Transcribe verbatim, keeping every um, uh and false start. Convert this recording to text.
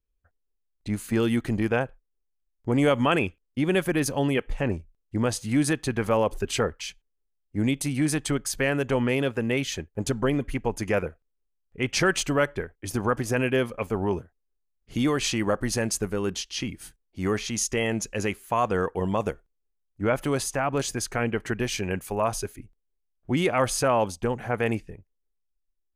Do you feel you can do that? When you have money, even if it is only a penny, you must use it to develop the church. You need to use it to expand the domain of the nation and to bring the people together. A church director is the representative of the ruler. He or she represents the village chief. He or she stands as a father or mother. You have to establish this kind of tradition and philosophy. We ourselves don't have anything.